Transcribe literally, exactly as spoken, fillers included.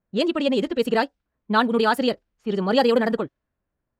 ஏன் இப்படி என்னை எதிர்த்து பேசுகிறாய்? நான் உன்னுடைய ஆசிரியர். சிறிது மரியாதையோடு நடந்து கொள்.